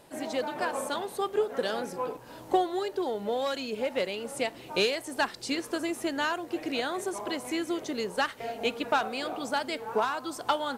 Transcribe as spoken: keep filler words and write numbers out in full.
De educação sobre o trânsito. Com muito humor e irreverência, esses artistas ensinaram que crianças precisam utilizar equipamentos adequados ao andar